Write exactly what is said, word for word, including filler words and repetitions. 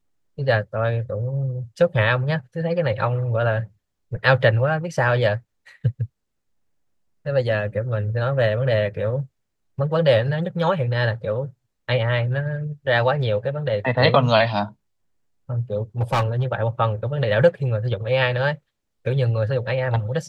Bây giờ tôi cũng chốt hạ ông nhé, tôi thấy cái này ông gọi là mình ao trình quá biết sao giờ. Thế bây giờ kiểu mình sẽ nói về vấn đề kiểu vấn vấn đề nó nhức nhối hiện nay là kiểu a i nó ra quá nhiều cái vấn đề Thay thế kiểu con người hả? kiểu một phần là như vậy, một phần cái vấn đề đạo đức khi người sử dụng a i nữa ấy. Kiểu nhiều người sử dụng a i mà không có trách